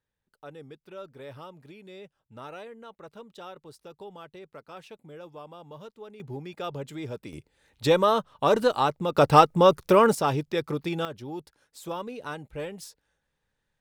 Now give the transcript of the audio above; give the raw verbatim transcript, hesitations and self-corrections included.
અને મિત્ર ગ્રેહામ ગ્રીને નારાયણનાં પ્રથમ ચાર પુસ્તકો માટે પ્રકાશક મેળવવામાં મહત્ત્વની ભૂમિકા ભજવી હતી, જેમાં અર્ધ આત્મકથાત્મક ત્રણ સાહિત્યકૃતિના જૂથ સ્વામી એન્ડ ફ્રેન્ડ્સ